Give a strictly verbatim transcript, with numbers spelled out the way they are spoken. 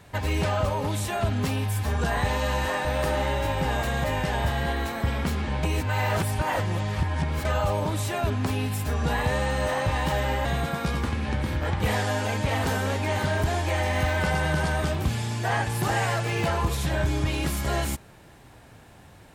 The ocean meets the land. Emails travel. The ocean meets the land. Again and again and again and again. That's where the ocean meets the